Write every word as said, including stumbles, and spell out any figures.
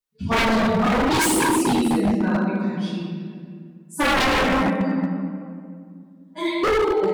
One only succeeds in developing country. So